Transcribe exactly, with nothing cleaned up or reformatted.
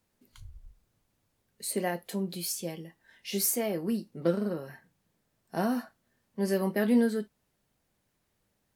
Cela tombe du ciel. Je sais, oui, brrr. Ah, nous avons perdu nos auteurs.